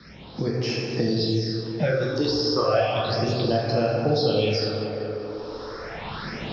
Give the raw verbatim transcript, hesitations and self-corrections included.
which is over this side, because this connector also is